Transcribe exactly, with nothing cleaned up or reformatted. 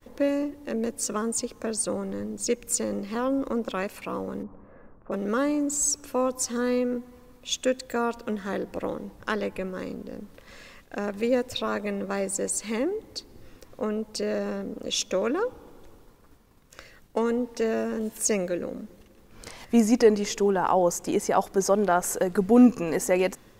Gruppe mit zwanzig Personen, siebzehn Herren und drei Frauen, von Mainz, Pforzheim, Stuttgart und Heilbronn, alle Gemeinden. Wir tragen weißes Hemd und äh, Stola und äh, ein Zingulum. Wie sieht denn die Stola aus? Die ist ja auch besonders äh, gebunden, ist ja jetzt